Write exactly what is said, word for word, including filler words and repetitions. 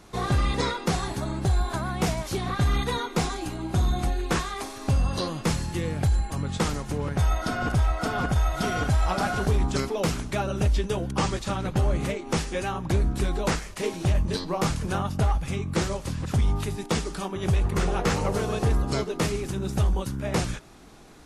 You know I'm a China boy, hey, and I'm good to go. Hey, letting it rock non-stop, hey girl. Sweet kisses keep it coming, you're making me hot. I reminisce all the days in the summer's past.